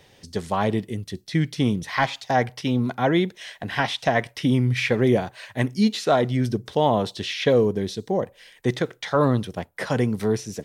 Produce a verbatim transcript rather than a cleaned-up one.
is divided into two teams, hashtag Team Arib and hashtag Team Sharia. And each side used applause to show their support. They took turns with like cutting verses